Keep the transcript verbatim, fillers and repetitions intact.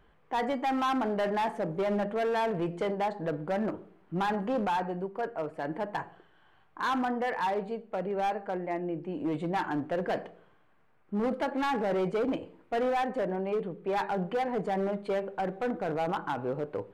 તાજેતરમાં મંડળના સભ્ય નટવરલાલ વિચનદાસ ડબગરનું માંદગી બાદ દુઃખદ અવસાન થતા આ મંડળ આયોજિત પરિવાર કલ્યાણ નિધિ યોજના અંતર્ગત મૃતકના ઘરે જઈને પરિવારજનોને રૂપિયા અગિયાર હજારનો ચેક અર્પણ કરવામાં આવ્યો હતો।